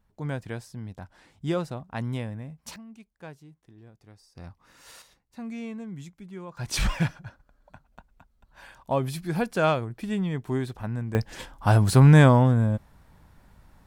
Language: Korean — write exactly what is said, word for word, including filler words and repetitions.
꾸며드렸습니다. 이어서 안예은의 창귀까지 들려드렸어요. 창귀는 뮤직비디오와 같이 봐야 어, 뮤직비디오 살짝 우리 피디님이 보여줘서 봤는데 아 무섭네요. 네.